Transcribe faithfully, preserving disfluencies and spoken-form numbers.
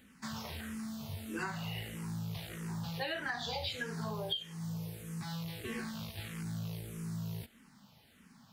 Да. Наверное, о женщинах думаешь. Да.